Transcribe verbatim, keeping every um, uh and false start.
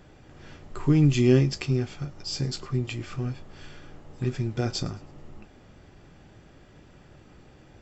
Queen G eight, King F six, Queen G five. Anything better?